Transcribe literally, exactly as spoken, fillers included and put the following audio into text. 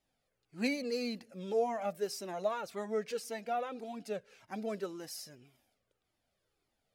We need more of this in our lives, where we're just saying, God, I'm going to, I'm going to listen.